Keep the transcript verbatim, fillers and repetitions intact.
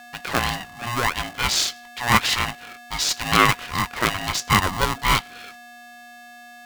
pointing more in this direction. The schematic is pointing this down a little bit.